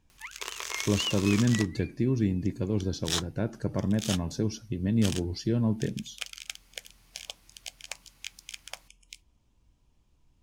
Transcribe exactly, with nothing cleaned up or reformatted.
L'establiment d'objectius i indicadors de seguretat que permeten el seu seguiment i evolució en el temps.